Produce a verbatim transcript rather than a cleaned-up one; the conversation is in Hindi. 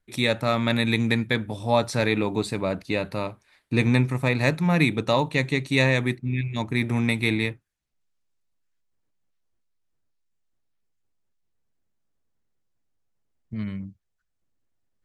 किया था मैंने लिंक्डइन पे, बहुत सारे लोगों से बात किया था। लिंक्डइन प्रोफाइल है तुम्हारी? बताओ क्या क्या किया है अभी तुमने नौकरी ढूंढने के लिए। हम्म।